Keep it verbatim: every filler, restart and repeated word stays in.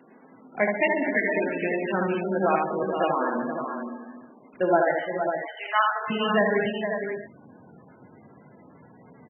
Our second scripture reading comes from the Gospel of John. Beloved, do not believe every